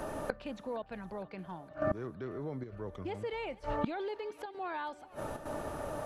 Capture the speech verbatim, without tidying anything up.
Your kids grew up in a broken home. It, it won't be a broken yes, home. Yes, it is. You're living somewhere else.